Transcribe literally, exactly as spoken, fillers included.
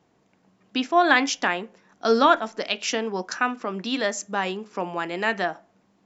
before lunchtime a lot of the action will come from dealers buying from one another